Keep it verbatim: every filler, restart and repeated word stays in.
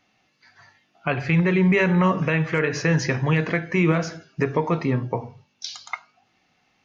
Al fin del invierno da inflorescencias muy atractivas de poco tiempo.